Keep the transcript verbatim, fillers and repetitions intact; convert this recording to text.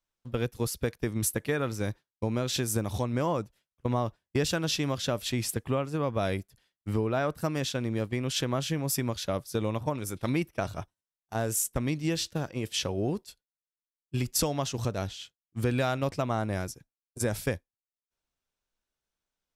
ברטרוספקטיב מסתכל על זה, ואומר שזה נכון מאוד. כלומר, יש אנשים עכשיו שיסתכלו על זה בבית, ואולי עוד חמש שנים יבינו שמה שהם עושים עכשיו זה לא נכון, וזה תמיד ככה. אז תמיד יש את האפשרות ליצור משהו חדש, ולענות למענה הזה. זה יפה.